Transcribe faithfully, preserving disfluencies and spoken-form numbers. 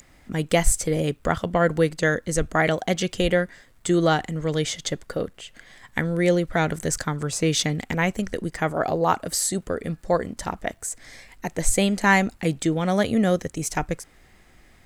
My guest today, Bracha Bard-Wigder, is a bridal educator, doula, and relationship coach. I'm really proud of this conversation, and I think that we cover a lot of super important topics. At the same time, I do want to let you know that these topics